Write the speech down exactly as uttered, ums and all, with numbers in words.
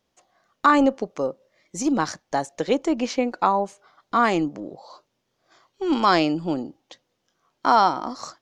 Eine Puppe. Sie macht das dritte Geschenk auf. Ein Buch. Mein Hund. Ach,